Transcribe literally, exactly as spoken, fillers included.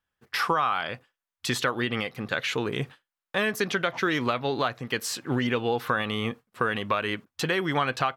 try to start reading it contextually. And it's introductory level. I think it's readable for any for anybody. Today we want to talk